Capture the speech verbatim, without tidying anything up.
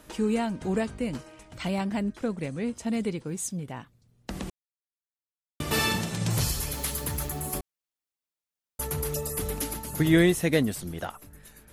교양, 오락 등 다양한 프로그램을 전해드리고 있습니다. 브이오에이 세계 뉴스입니다.